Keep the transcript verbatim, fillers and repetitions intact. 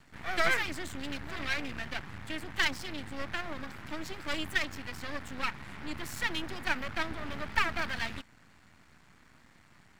好像也是属于你众儿女们的。所以说感谢你主，当我们同心合一在一起的时候，主啊，你的圣灵就在我们的当中能够大大的来